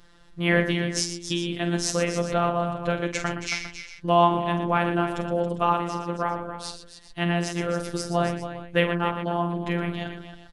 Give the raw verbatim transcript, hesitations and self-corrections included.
Near these, he and the slave Abdallah dug a trench, long and wide enough to hold the bodies of the robbers, and as the earth was light, they were not long in doing it.